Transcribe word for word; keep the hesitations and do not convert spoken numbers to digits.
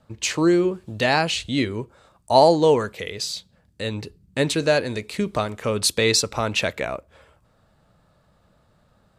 true dash U, all lowercase, and enter that in the coupon code space upon checkout.